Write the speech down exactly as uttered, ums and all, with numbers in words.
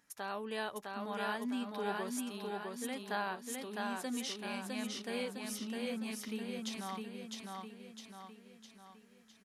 stavlja ob moralni togosti, leta stoji za mišljenjem, da je usmiljenje krivično.